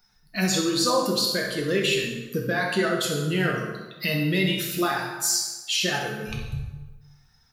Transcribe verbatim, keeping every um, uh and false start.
As a result of speculation, the backyards were narrowed and many flats shattered.